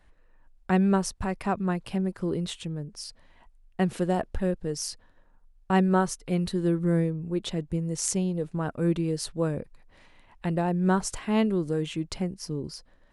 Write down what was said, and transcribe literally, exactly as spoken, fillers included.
I must pack up my chemical instruments, and for that purpose I must enter the room which had been the scene of my odious work, and I must handle those utensils